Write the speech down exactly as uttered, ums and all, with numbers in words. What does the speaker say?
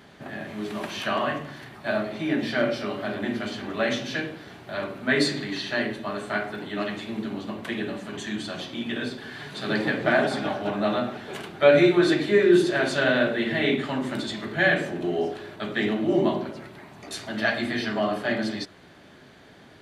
Uh, he was not shy. Um, he and Churchill had an interesting relationship, uh, basically shaped by the fact that the United Kingdom was not big enough for two such egos, so they kept bouncing off one another. But he was accused at uh, the Hague conference as he prepared for war of being a warmonger. And Jackie Fisher rather famously